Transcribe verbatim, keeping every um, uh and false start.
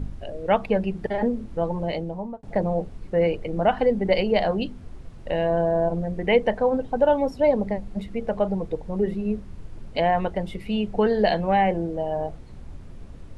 آه، راقية جدا، رغم ان هم كانوا في المراحل البدائية قوي. آه، من بداية تكون الحضارة المصرية ما كانش فيه التقدم التكنولوجي، آه، ما كانش فيه كل انواع